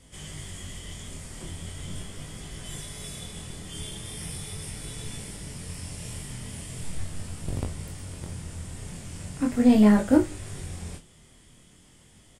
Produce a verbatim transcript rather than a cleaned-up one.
അപ്പോൾ എല്ലാവർക്കും